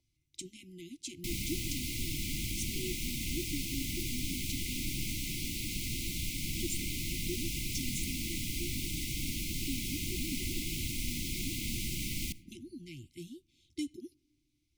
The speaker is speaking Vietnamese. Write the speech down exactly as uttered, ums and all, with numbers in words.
Chúng em nói chuyện một chút trong phòng, rồi lúc ba tôi cũng nói trong phòng. Thì ra bố mẹ chia xa nhà bốn năm, tôi nói bố mẹ là những ngày ấy tôi cũng